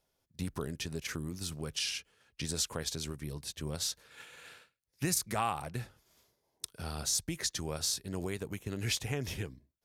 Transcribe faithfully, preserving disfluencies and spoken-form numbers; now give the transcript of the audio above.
deeper into the truths which Jesus Christ has revealed to us, this God uh, speaks to us in a way that we can understand him.